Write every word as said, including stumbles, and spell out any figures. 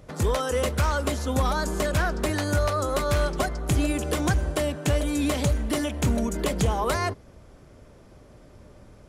जोरे का विश्वास रबिलो चीट मत करिए दिल टूट जावे।